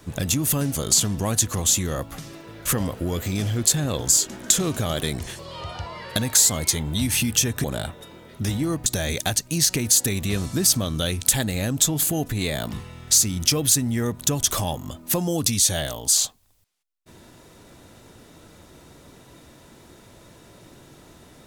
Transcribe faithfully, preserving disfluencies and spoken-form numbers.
And you'll find this from right across Europe. From working in hotels, tour guiding, an exciting new future corner. The Europe Day at Eastgate Stadium this Monday, ten a m till four p m See jobs in europe dot com for more details.